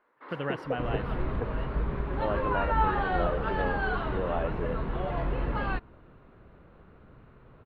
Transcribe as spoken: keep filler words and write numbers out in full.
for the rest of my life. I feel like a lot of places, you don't realize it.